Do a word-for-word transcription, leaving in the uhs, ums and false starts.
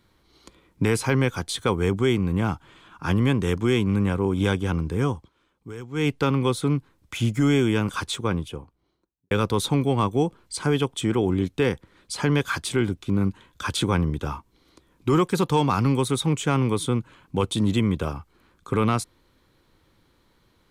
내 삶의 가치가 외부에 있느냐 아니면 내부에 있느냐로 이야기하는데요. 외부에 있다는 것은 비교에 의한 가치관이죠. 내가 더 성공하고 사회적 지위를 올릴 때 삶의 가치를 느끼는 가치관입니다. 노력해서 더 많은 것을 성취하는 것은 멋진 일입니다. 그러나